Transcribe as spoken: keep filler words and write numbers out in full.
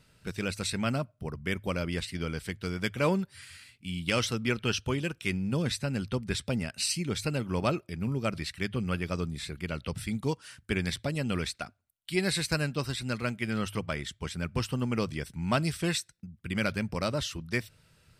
especial esta semana por ver cuál había sido el efecto de The Crown. Y ya os advierto, spoiler, que no está en el top de España. Sí lo está en el global, en un lugar discreto, no ha llegado ni siquiera al top cinco, pero en España no lo está. ¿Quiénes están entonces en el ranking de nuestro país? Pues en el puesto número diez, Manifest, primera temporada, su décima